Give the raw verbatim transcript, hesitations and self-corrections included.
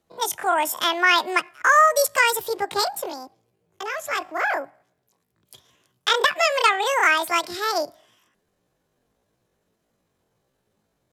this course, and my, my all these kinds of people came to me, and I was like, whoa. And that moment I realized, like, hey,